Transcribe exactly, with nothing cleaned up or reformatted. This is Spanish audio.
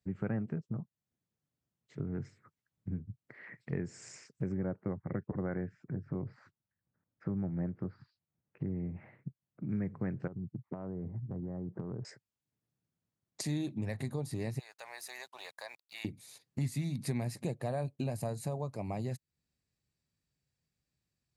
diferentes, ¿no? Entonces, es, es grato recordar es- esos, esos momentos que me cuenta mi papá de, de allá y todo eso. Sí, mira qué coincidencia, yo también soy de Culiacán y, y sí, se me hace que acá la, la salsa guacamaya